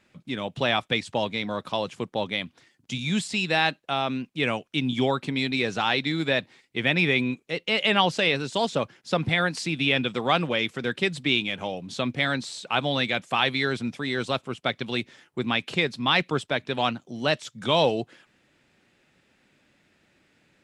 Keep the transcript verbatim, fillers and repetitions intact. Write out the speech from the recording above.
you know, a playoff baseball game or a college football game. Do you see that, um, you know, in your community as I do, that if anything, and I'll say this also, some parents see the end of the runway for their kids being at home. Some parents, I've only got five years and three years left respectively with my kids. My perspective on let's go